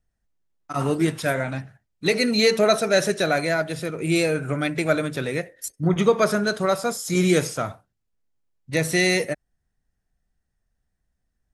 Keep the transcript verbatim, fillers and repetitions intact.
हाँ वो भी अच्छा गाना है, लेकिन ये थोड़ा सा वैसे चला गया, आप जैसे ये रोमांटिक वाले में चले गए। मुझको पसंद है थोड़ा सा सीरियस सा, जैसे